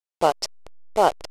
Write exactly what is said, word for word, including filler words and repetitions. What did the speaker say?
but, but.